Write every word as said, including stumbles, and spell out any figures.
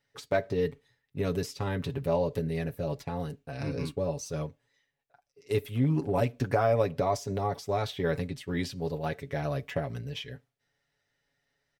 expected, you know, this time to develop in the N F L talent uh, mm-hmm. as well. So if you liked a guy like Dawson Knox last year, I think it's reasonable to like a guy like Trautman this year.